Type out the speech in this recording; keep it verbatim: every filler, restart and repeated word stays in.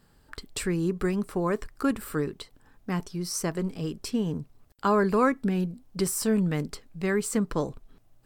tree bring forth good fruit. Matthew seven eighteen. Our Lord made discernment very simple.